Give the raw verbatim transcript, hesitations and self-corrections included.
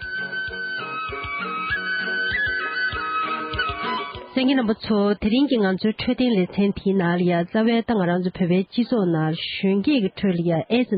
생긴不错，特定经常做确定的前提哪里啊？在外当然就特别记住那选几个处理啊，还是